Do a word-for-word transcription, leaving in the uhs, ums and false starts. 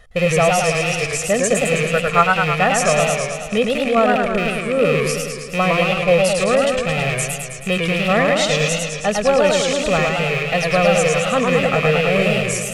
It is also used extensively for caulking vessels, making waterproof roofs, lining cold storage plants, making varnishes, as well as shoe blacking, as well as in a hundred other ways.